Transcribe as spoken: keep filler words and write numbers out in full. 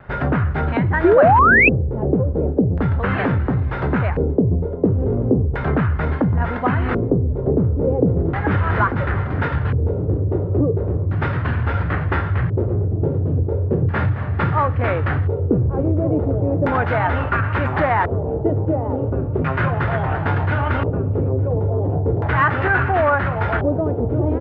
Hand on your waist. Pull tail. Tail. Now we want you to lock it. Okay. Are you ready to do some more jab? Just jab. Just jab. After four, we're going to